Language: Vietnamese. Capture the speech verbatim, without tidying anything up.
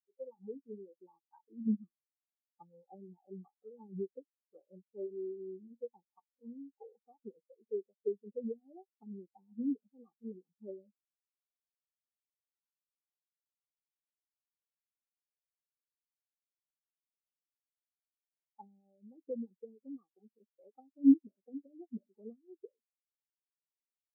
tức là muốn chuyên nghiệp là phải đi học. Còn em là em mở uh, YouTube rồi em xem mấy cái tài khoản của các nghệ sĩ choreography trên thế giới á, xong người ta hướng dẫn thế nào thì mình làm theo. À, nói chung là chơi cái nào cũng sẽ, sẽ có cái mức độ tốn kém nhất định của nó chị.